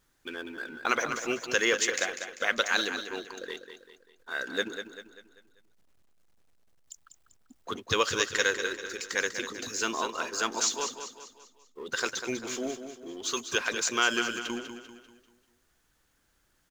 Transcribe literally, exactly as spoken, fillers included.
من ال... انا بحب الفنون القتاليه بشكل عام، بحب اتعلم الفنون القتاليه. كنت واخد الكاراتيه، كنت حزام حزام اصفر، ودخلت كونج فو ووصلت حاجه اسمها ليفل اتنين.